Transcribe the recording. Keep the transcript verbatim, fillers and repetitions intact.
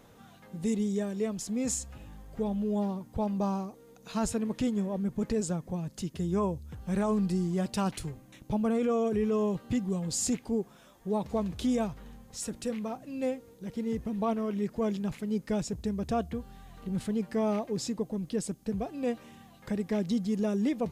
dhidi ya Liam Smith kuamua kwamba Hassan Mwakinyo amepoteza kwa T K O raundi ya tatu. Pambano hilo lililopigwa usiku wa kuamkia Septemba nne, lakini pambano lilikuwa linafanyika Septemba tatu, limefanyika usiku wa kuamkia Septemba nne katika jiji la Liverpool